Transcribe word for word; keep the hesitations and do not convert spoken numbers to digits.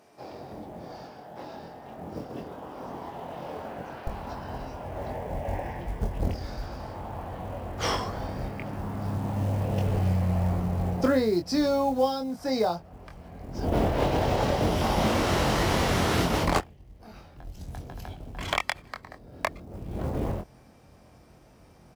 Three, two, one, see ya.